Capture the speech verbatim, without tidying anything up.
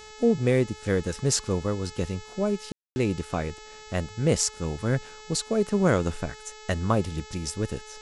Old Mary declared that Miss Clover was getting quite ladyfied, and Miss Clover was quite aware of the fact and mightily pleased with it.